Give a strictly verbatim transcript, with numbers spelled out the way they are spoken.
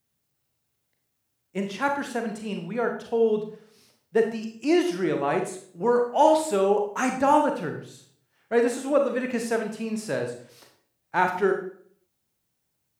In chapter seventeen, we are told that the Israelites were also idolaters. Right? This is what Leviticus seventeen says. After